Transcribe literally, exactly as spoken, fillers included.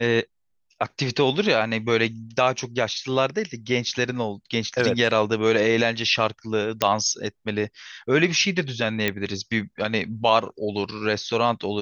e, aktivite olur ya hani böyle daha çok yaşlılar değil de gençlerin ol, gençlerin yer Evet. aldığı böyle eğlence şarkılı, dans etmeli. Öyle bir şey de düzenleyebiliriz. Bir hani bar olur, restoran olur.